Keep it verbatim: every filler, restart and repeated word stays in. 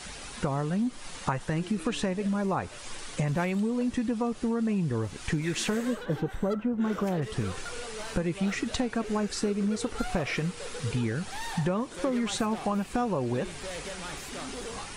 Darling, I thank you for saving my life, and I am willing to devote the remainder of it to your service as a pledge of my gratitude. But if you should take up life-saving as a profession, dear, don't throw yourself on a fellow with...